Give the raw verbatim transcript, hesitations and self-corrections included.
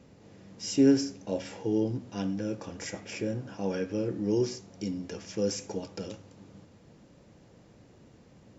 sales of home under construction however rose in the first quarter